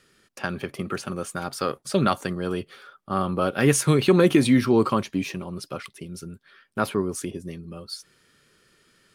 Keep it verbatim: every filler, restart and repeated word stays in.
ten, fifteen percent of the snaps, so so nothing really. Um, but I guess he'll, he'll make his usual contribution on the special teams, and that's where we'll see his name the most.